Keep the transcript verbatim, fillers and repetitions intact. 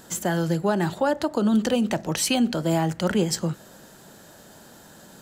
Estado de Guanajuato con un treinta por ciento de alto riesgo.